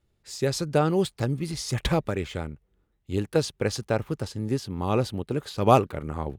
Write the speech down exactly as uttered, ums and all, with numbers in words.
سیاست دان اوس تمہ وز سیٹھاہ پریشان ییٚلہ تس پریسہٕ طرفہٕ تسٕندس مالس متعلق سوال کرنہٕ آو۔